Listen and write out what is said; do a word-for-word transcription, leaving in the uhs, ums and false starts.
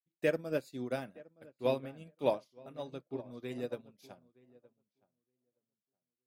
Terme de Siurana, actualment inclòs en el de Cornudella de Montsant.